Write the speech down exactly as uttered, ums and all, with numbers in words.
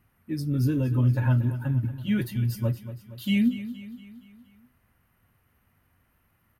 Is Mozilla going to handle ambiguities like Q?